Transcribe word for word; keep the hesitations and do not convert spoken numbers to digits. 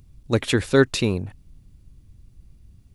Lecture thirteen.